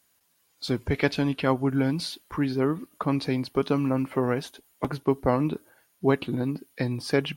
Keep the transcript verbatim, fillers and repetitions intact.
The Pecatonica Woodlands Preserve contains bottomland forest, oxbow pond, wetland and sedge beds.